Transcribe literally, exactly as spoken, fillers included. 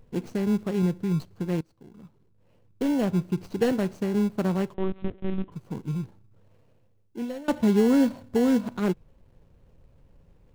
eksamen fra en af byens privatskoler. Ingen af dem fik studentereksamen, for der var ikke råd til, at alle kunne få en. I en længere periode boede Arndt